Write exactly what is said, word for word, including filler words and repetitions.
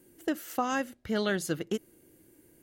The five pillars of